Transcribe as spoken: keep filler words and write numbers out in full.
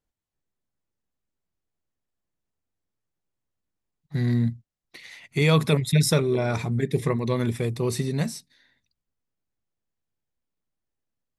امم ايه اكتر مسلسل حبيته في رمضان اللي فات؟ هو سيد الناس.